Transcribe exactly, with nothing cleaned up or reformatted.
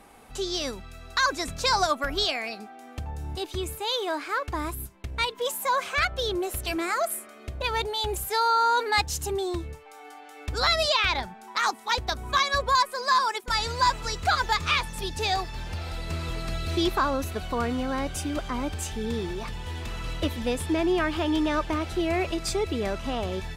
to you. I'll just chill over here and... If you say you'll help us, I'd be so happy, Mister Mouse. It would mean so much to me. Let me at him! I'll fight the final boss alone if my lovely Compa asks me to! He follows the formula to a T. If this many are hanging out back here, it should be okay.